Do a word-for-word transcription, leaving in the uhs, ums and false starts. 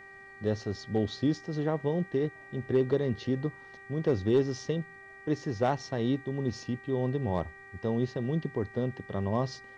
dessas bolsistas já vão ter emprego garantido, muitas vezes sem precisar sair do município onde moram. Então isso é muito importante para nós,